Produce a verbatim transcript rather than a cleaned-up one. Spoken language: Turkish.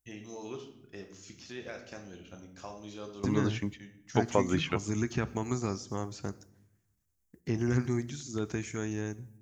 Şey mi olur? E, bu fikri erken verir. Hani kalmayacağı Değil durumda da mi? çünkü Ha, çok fazla çünkü iş var. hazırlık yapmamız lazım abi sen. En önemli oyuncusun zaten şu an yani.